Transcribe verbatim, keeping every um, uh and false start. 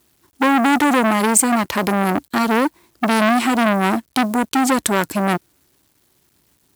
बयबो धोरोमारि जाना थादोंमोन आरो बेनि हारिमुआ तिब्बती जाथ'आखैमोन।